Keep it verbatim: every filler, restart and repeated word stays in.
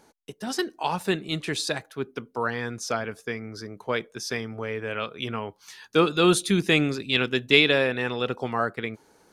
it doesn't often intersect with the brand side of things in quite the same way that, uh, you know, th- those two things, you know, the data and analytical marketing